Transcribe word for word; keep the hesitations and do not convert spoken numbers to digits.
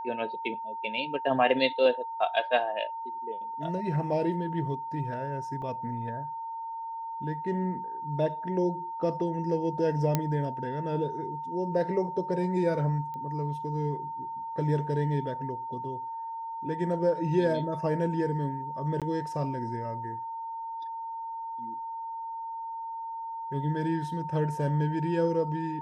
आपकी यूनिवर्सिटी में है कि नहीं, बट हमारे में तो ऐसा था, ऐसा है, इसलिए मैं बता रहा नहीं, हमारी में भी होती है, ऐसी बात नहीं है। लेकिन बैकलॉग का तो मतलब वो तो एग्जाम ही देना पड़ेगा ना। वो बैकलॉग तो करेंगे यार हम, मतलब उसको तो क्लियर करेंगे बैकलॉग को तो। लेकिन अब ये हूँ। है, हम्म, मैं फाइनल ईयर में हूँ, अब मेरे को एक साल लग जाएगा आगे। हम्म, क्योंकि मेरी उसमें थर्ड सेम में भी रही है, और अभी